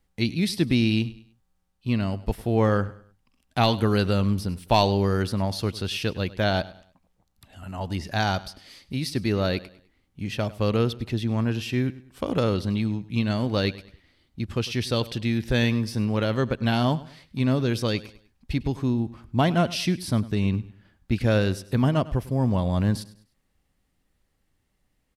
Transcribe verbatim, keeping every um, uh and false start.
It used to be, you know, before algorithms and followers and all sorts of shit like that and all these apps, it used to be like, you shot photos because you wanted to shoot photos and you, you know, like you pushed yourself to do things and whatever. But now, you know, there's like people who might not shoot something because it might not perform well on Instagram.